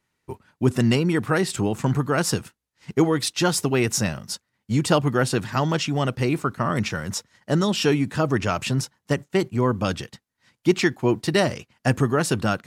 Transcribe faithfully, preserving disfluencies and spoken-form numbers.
with the Name Your Price tool from Progressive. It works just the way it sounds. You tell Progressive how much you want to pay for car insurance, and they'll show you coverage options that fit your budget. Get your quote today at Progressive dot